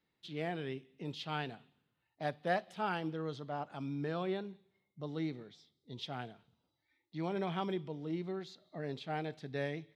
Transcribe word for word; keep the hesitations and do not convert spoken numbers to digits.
Christianity in China. At that time, there was about a million believers in China. Do you want to know how many believers are in China today?